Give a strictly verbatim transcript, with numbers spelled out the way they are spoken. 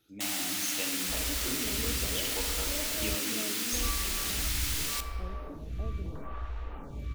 Man standing by the food and vegetable cart, peeling leaves.